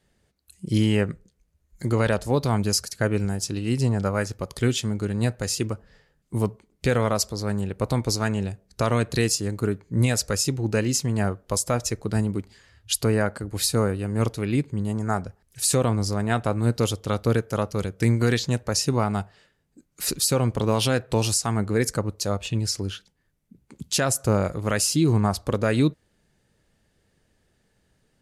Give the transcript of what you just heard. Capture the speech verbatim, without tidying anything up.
И говорят, вот вам, дескать, кабельное телевидение, давайте подключим. Я говорю, нет, спасибо. Вот первый раз позвонили, потом позвонили, второй, третий. Я говорю, нет, спасибо, удалите меня, поставьте куда-нибудь, что я как бы все, я мертвый лид, меня не надо. Все равно звонят, одно и то же, тараторит, тараторит. Ты им говоришь, нет, спасибо, она все равно продолжает то же самое говорить, как будто тебя вообще не слышит. Часто в России у нас продают